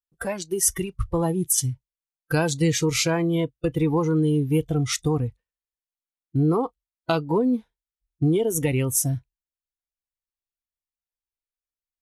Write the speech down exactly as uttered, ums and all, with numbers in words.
Каждый скрип половицы, каждое шуршание, потревоженные ветром шторы. Но огонь не разгорелся.